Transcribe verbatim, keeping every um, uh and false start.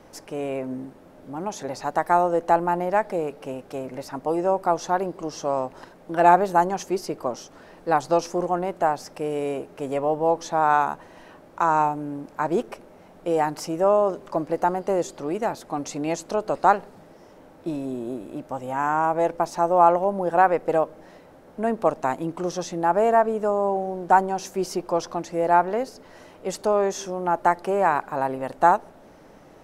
Es que, bueno, se les ha atacado de tal manera que, que, que les han podido causar incluso graves daños físicos. Las dos furgonetas que, que llevó Vox a, a, a Vic eh, han sido completamente destruidas, con siniestro total, y, y podía haber pasado algo muy grave, pero no importa, incluso sin haber habido daños físicos considerables, esto es un ataque a, a la libertad